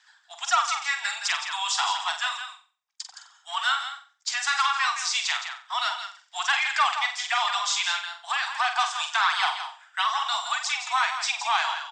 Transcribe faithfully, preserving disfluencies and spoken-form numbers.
我不知道今天能讲多少，反正我呢前三章会非常仔细讲，然后呢我在预告里面提到的东西呢，我会很快告诉你大要，然后呢我会尽快尽快哦